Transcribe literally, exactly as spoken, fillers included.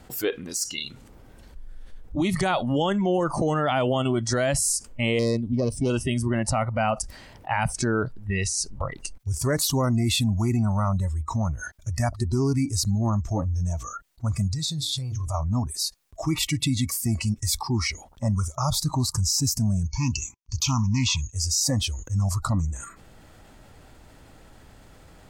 fit in this scheme. We've got one more corner I want to address, and we got a few other things we're going to talk about after this break. With threats to our nation waiting around every corner, adaptability is more important than ever. When conditions change without notice, quick strategic thinking is crucial, and with obstacles consistently impending, determination is essential in overcoming them.